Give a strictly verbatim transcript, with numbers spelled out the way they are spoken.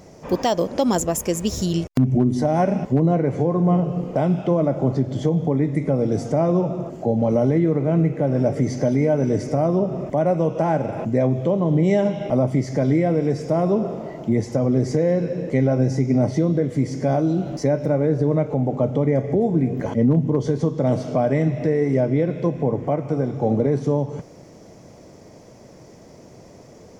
Diputado Tomás Vázquez Vigil. Impulsar una reforma tanto a la Constitución Política del Estado como a la Ley Orgánica de la Fiscalía del Estado para dotar de autonomía a la Fiscalía del Estado y establecer que la designación del fiscal sea a través de una convocatoria pública en un proceso transparente y abierto por parte del Congreso.